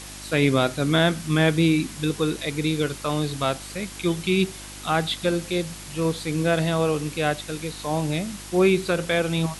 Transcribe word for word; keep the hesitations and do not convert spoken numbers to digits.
सही बात है। मैं मैं भी बिल्कुल एग्री करता हूँ इस बात से, क्योंकि आजकल के जो सिंगर हैं और उनके आजकल के सॉन्ग हैं, कोई सर पैर नहीं